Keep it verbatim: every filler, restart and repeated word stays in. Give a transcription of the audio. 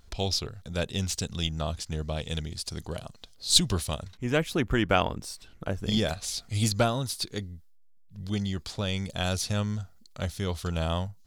pulsar that instantly knocks nearby enemies to the ground. Super fun. He's actually pretty balanced, I think. Yes. He's balanced uh, when you're playing as him, I feel, for now.